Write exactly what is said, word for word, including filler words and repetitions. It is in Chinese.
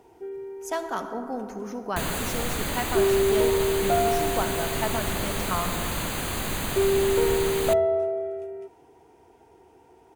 香港公共图书馆自修室开放时间比图书馆的开放时间长。